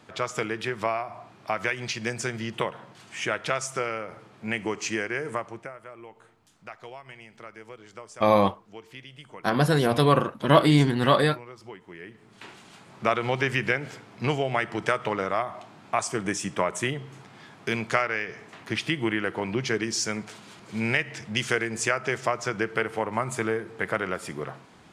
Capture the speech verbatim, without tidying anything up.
Această lege va avea incidență în viitor și această negociere va putea avea loc dacă oamenii într-adevăr își dau seama اه că vor fi ridicoli يعني مثلا يعتبر رأي من رأيك un război cu ei, dar în mod evident nu vom mai putea tolera astfel de situații în care câștigurile conducerii sunt net diferențiate față de performanțele pe care le asigură.